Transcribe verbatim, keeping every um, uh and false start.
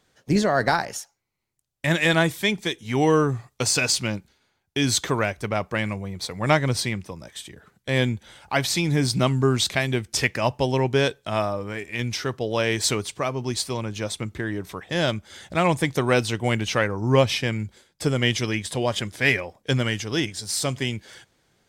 These are our guys. And and I think that your assessment is correct about Brandon Williamson. We're not going to see him till next year. And I've seen his numbers kind of tick up a little bit uh, in triple A, so it's probably still an adjustment period for him. And I don't think the Reds are going to try to rush him to the major leagues to watch him fail in the major leagues. It's something